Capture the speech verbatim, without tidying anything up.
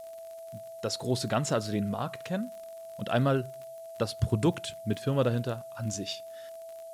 das große Ganze, also den Markt kennen und einmal das Produkt mit Firma dahinter an sich.